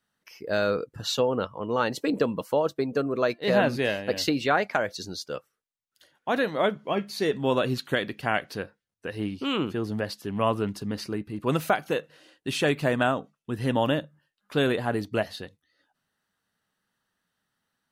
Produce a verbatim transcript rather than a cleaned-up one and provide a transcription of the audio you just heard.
uh, persona online. It's been done before. It's been done with like it um, has, yeah, like yeah. C G I characters and stuff. I don't. I, I'd see it more like he's created a character that he mm. feels invested in, rather than to mislead people. And the fact that the show came out with him on it, clearly it had his blessing.